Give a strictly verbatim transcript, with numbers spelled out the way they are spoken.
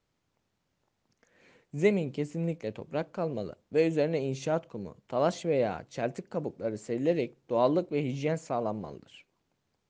Zemin kesinlikle toprak kalmalı ve üzerine inşaat kumu, talaş veya çeltik kabukları serilerek doğallık ve hijyen sağlanmalıdır.